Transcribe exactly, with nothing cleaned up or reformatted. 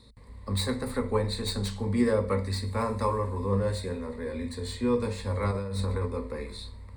Amb certa freqüència se'ns convida a participar en taules rodones i en la realització de xerrades arreu del país.